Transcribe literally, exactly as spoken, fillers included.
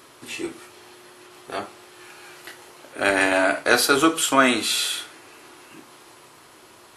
Tipo, tá? É, essas opções